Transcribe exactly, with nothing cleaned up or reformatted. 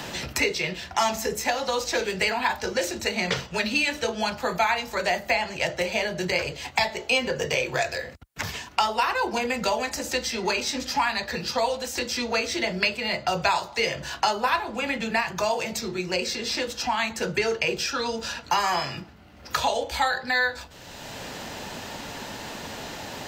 Attention, um, to tell those children they don't have to listen to him when he is the one providing for that family at the head of the day, at the end of the day, rather. A lot of women go into situations trying to control the situation and making it about them. A lot of women do not go into relationships trying to build a true um, co-partner